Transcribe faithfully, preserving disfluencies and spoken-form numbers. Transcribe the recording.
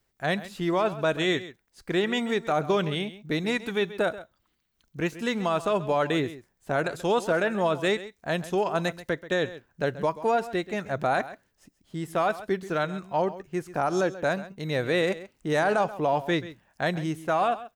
And she was buried, screaming with agony, beneath with the bristling mass of bodies. So sudden was it, and so unexpected, that Buck was taken aback. He saw spits run out his scarlet tongue in a way he had of laughing, and he saw